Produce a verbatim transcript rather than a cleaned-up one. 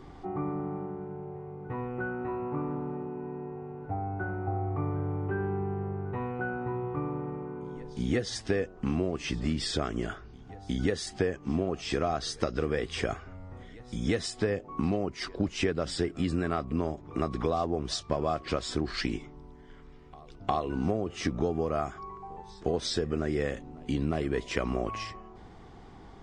Jeste moć disanja, jeste moć rasta drveća, jeste moć kuće da se iznenadno nad glavom spavača sruši, al moć govora posebna je i najveća moć.